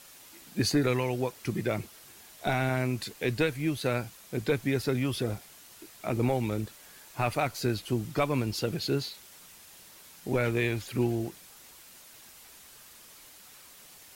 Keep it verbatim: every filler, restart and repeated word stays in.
there's still a lot of work to be done. And a deaf user, a deaf B S L user at the moment, have access to government services where they, through